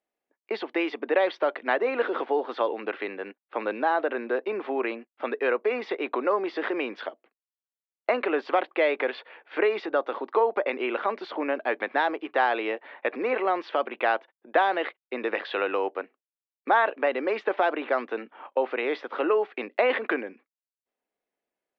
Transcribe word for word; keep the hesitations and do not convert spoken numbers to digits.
is of deze bedrijfstak nadelige gevolgen zal ondervinden van de naderende invoering van de Europese Economische Gemeenschap. Enkele zwartkijkers vrezen dat de goedkope en elegante schoenen uit met name Italië het Nederlands fabrikaat danig in de weg zullen lopen. Maar bij de meeste fabrikanten overheerst het geloof in eigen kunnen.